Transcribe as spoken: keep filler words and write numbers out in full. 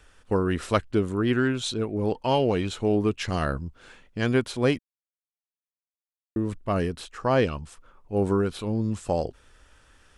For reflective readers, it will always hold a charm, and its late proved by its triumph over its own fault.